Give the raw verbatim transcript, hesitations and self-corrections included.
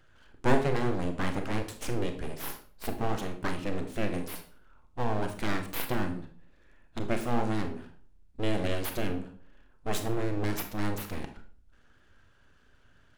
broken only by the bright chimney piece, supported by human figures, all of carved stone, and before them, nearly as dim, was the moon-masked landscape.